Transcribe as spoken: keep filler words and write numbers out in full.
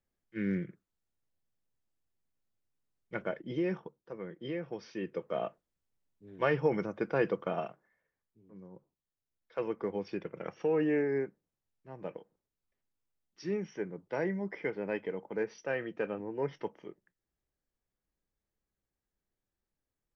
うん。なんか家ほ、多分家欲しいとか、うん。マイホーム建てたいとか、うん。その、家族欲しいとか、なんかそういう、なんだろう、人生の大目標じゃないけど、これしたいみたいなのの一つ